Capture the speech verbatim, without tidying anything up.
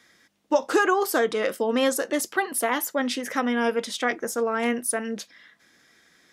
What could also do it for me is that this princess, when she's coming over to strike this alliance and